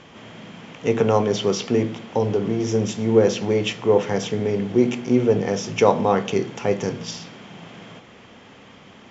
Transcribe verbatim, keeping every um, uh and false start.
Economists were split on the reasons U S wage growth has remained weak even as the job market tightens.